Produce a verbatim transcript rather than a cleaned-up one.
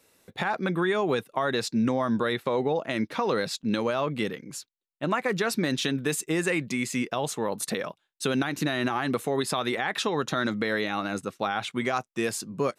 Pat McGreal with artist Norm Brayfogle and colorist Noel Giddings. And like I just mentioned, this is a D C Elseworlds tale. So in nineteen ninety-nine, before we saw the actual return of Barry Allen as the Flash, we got this book.